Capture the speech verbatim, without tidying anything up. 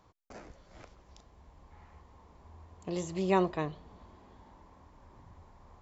лесбиянка